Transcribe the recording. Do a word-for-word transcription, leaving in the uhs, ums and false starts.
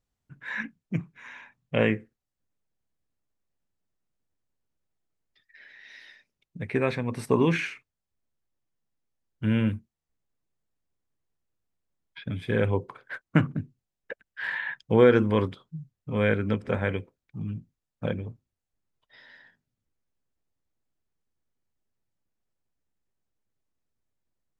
ايوه. اكيد عشان ما تصطادوش. امم. عشان فيها هوك. وارد برضو. وارد، نكتة حلوة. مم. حلو.